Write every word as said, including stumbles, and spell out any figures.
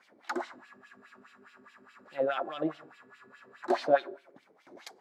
And that running. So